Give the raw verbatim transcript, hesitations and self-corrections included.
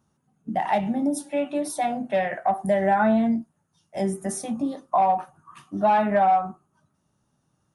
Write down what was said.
The administrative centre of the raion is the city of Gairagh.